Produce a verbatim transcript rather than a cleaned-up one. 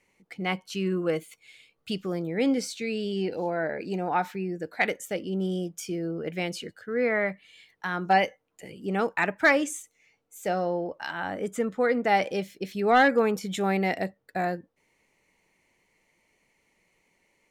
connect you with people in your industry or, you know, offer you the credits that you need to advance your career, um, but, you know, at a price. So uh, it's important that if if you are going to join a, a